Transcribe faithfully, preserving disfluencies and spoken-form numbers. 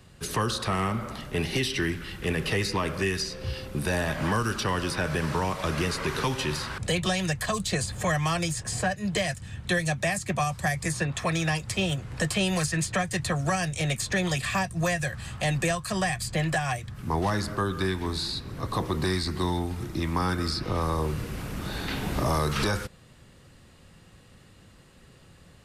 First time in history in a case like this that murder charges have been brought against the coaches. They blame the coaches for Amani's sudden death during a basketball practice in twenty nineteen. The team was instructed to run in extremely hot weather, and Bell collapsed and died. My wife's birthday was a couple days ago. Imani's uh, uh, death